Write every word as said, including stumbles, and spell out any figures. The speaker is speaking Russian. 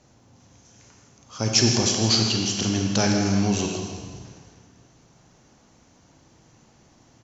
Хочу послушать инструментальную музыку.